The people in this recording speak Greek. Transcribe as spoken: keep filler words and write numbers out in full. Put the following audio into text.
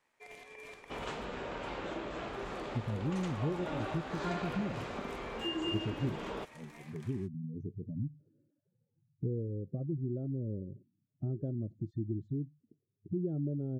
Η Παγίνη δώδεκα αρχές και πέντε μέρες. Το παιδί δεν είναι όσο ποτέ. Πάντως μιλάμε, αν κάνουμε αυτή τη σύγκριση, που για μένα